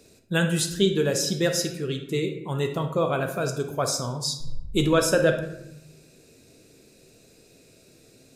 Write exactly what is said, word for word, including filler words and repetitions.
L'industrie de la cybersécurité en est encore à la phase de croissance et doit s'adapter